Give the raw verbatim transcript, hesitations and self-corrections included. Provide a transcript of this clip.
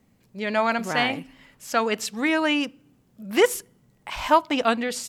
You know what I'm right. saying? So it's really, this helped me understand